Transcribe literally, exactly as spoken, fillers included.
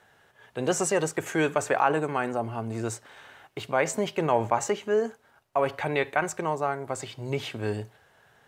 Denn das ist ja das Gefühl, was wir alle gemeinsam haben, dieses, ich weiß nicht genau, was ich will, aber ich kann dir ganz genau sagen, was ich nicht will.